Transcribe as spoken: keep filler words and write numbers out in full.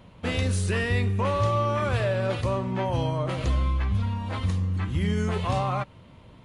Sing forevermore. You are